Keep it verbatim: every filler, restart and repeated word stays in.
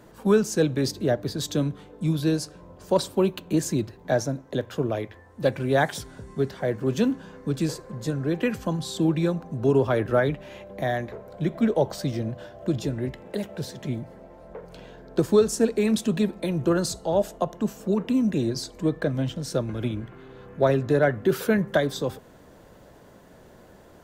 Fuel cell-based E I P system uses phosphoric acid as an electrolyte that reacts with hydrogen, which is generated from sodium borohydride and liquid oxygen to generate electricity. The fuel cell aims to give endurance of up to fourteen days to a conventional submarine. While there are different types of